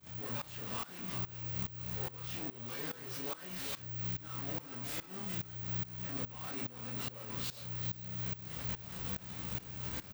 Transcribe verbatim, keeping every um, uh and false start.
or not your body, or what you will wear is life, not more than food, and the body more than clothes.